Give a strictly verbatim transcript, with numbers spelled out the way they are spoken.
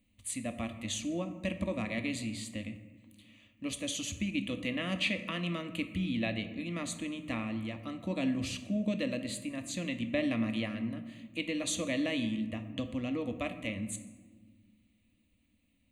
da parte sua per provare a resistere. Lo stesso spirito tenace anima anche Pilade, rimasto in Italia, ancora all'oscuro della destinazione di Bella Marianna e della sorella Ilda dopo la loro partenza